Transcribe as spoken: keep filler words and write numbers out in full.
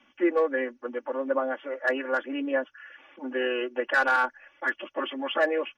fino de, de por dónde van a, ser, a ir las líneas de, de cara a estos próximos años.